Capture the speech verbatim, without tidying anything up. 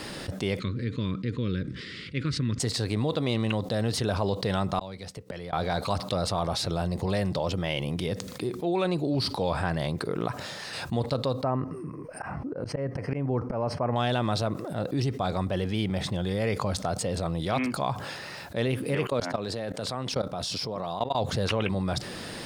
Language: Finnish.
Eka, eka, ekoille, ekassa matsissakin muutamia minuutteja, nyt sille haluttiin antaa oikeasti peliaikaa ja katsoa ja saada sellainen niin kuin lentoa se meininki. Et Ulle niin kuin uskoo häneen kyllä. Mutta tota, se, että Greenwood pelasi varmaan elämänsä ysipaikan peli viimeksi, niin oli erikoista, että se ei saanut jatkaa. Mm. Eli erikoista oli se, että Sancho ei päässyt suoraan avaukseen. Se oli mun mielestä